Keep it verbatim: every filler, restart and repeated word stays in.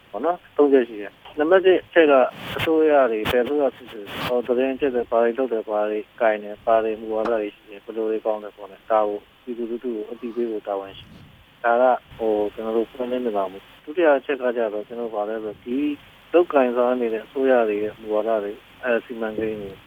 好呢，冬节期间。那么这这个主要的白主要是指哦，昨天这个巴黎都的巴黎概念，巴黎木瓦的一些不都会讲的方面，大陆一度都都地区有大关系。大家哦，跟那个国内的项目，主要这个叫做跟那个话的是，第一都干上面的主要的木瓦的呃，西门给你